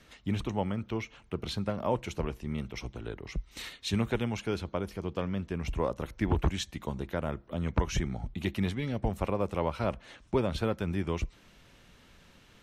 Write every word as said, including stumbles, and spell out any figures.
y en estos momentos representan a ocho establecimientos hoteleros. Si no queremos que desaparezca totalmente nuestro atractivo turístico de cara al año próximo y que quienes vienen a Ponferrada a trabajar puedan ser atendidos,